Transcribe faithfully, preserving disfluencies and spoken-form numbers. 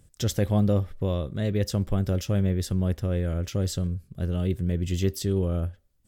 just taekwondo, but maybe at some point I'll try maybe some Muay Thai, or I'll try some, I don't know, even maybe jiu-jitsu or